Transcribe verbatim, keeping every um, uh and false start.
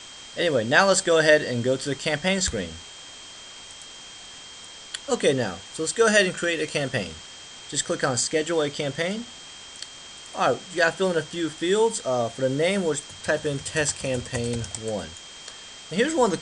Anyway, now let's go ahead and go to the campaign screen. Okay, now, so let's go ahead and create a campaign. Just click on Schedule a Campaign. Alright, you gotta fill in a few fields. Uh, for the name, we'll type in Test Campaign one. And here's one of the